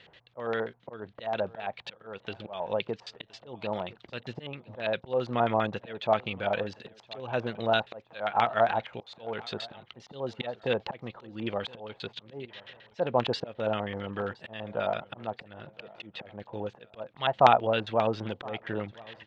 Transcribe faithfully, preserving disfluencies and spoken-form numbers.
or or data back to Earth as well. Like it's it's still going. But the thing that blows my mind that they were talking about is it still hasn't left like the, our, our actual solar system. It still has yet to technically leave our solar system. They said a bunch of stuff that I don't remember, and uh, I'm not gonna get too technical with it. But my thought was while I was in the break room,